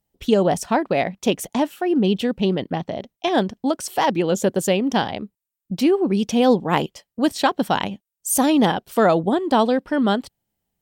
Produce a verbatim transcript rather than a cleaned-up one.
P O S hardware takes every major payment method and looks fabulous at the same time. Do retail right with Shopify. Sign up for a one dollar per month